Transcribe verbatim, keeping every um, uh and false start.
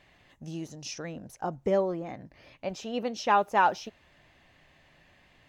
views and streams, a billion. And she even shouts out, she